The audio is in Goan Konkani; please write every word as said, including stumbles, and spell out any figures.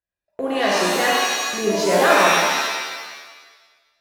उणी आशिल्ल्यान निर्शेलां हांव.